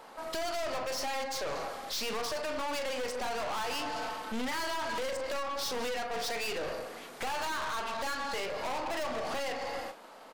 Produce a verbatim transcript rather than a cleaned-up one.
todo lo que se ha hecho, si vosotros no hubierais estado ahí, nada de esto se hubiera conseguido. Cada habitante, hombre o mujer,